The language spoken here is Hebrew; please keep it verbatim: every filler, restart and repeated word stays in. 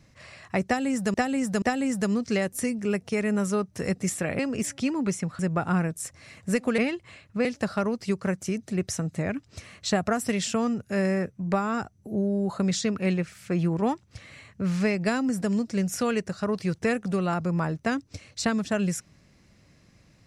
הייתה לי הזדמנות, הייתה לי הזדמנות להציג לקרן הזאת את ישראל. הם הסכימו בשמחה זה בארץ. זה כולל ואל תחרות יוקרתית לפסנתר, שהפרס הראשון אה, בה הוא חמישים אלף יורו, וגם הזדמנות לנסוע לתחרות יותר גדולה במלטה, שם אפשר לזכות